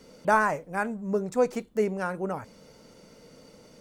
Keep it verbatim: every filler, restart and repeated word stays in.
ได้งั้นมึงช่วยคิดธีมงานกูหน่อย